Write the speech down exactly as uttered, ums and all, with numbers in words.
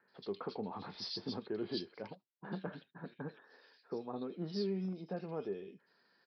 ちょっと過去の話してしまってよろしいですか？そう、まあ、あの、移住に至るまで、